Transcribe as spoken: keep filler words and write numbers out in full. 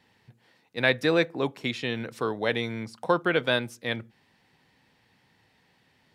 An idyllic location for weddings, corporate events, and